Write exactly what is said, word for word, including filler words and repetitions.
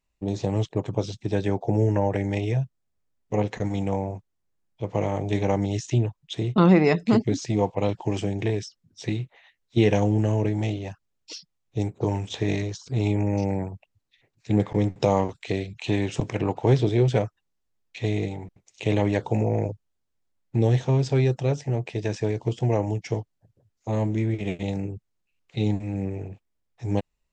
Le decía, no, es que lo que pasa es que ya llevo como una hora y media para el camino, o sea, para llegar a mi destino, ¿sí? Ay, Dios. Que pues iba para el curso de inglés, ¿sí? Y era una hora y media. Entonces, em, él me comentaba que, que súper loco eso, ¿sí? O sea, que, que él había como no dejado esa vida atrás, sino que ya se había acostumbrado mucho a vivir en, en, en